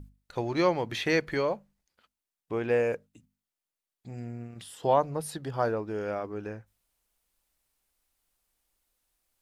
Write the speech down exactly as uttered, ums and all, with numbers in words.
Kavuruyor mu? Bir şey yapıyor. Böyle hmm, soğan nasıl bir hal alıyor ya böyle?